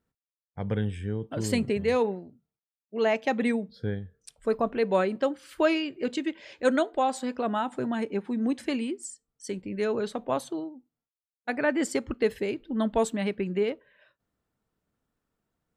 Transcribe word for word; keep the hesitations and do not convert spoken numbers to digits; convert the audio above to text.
Abrangeu tudo. Você entendeu? O leque abriu. Sim. Foi com a Playboy. Então foi, eu tive, eu não posso reclamar, foi uma, eu fui muito feliz, você entendeu? Eu só posso agradecer por ter feito, não posso me arrepender.